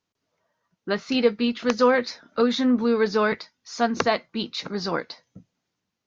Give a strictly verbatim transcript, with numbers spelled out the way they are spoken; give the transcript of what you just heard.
Lasita Beach Resort, Ocean Blue Resort, Sunset Beach Resort.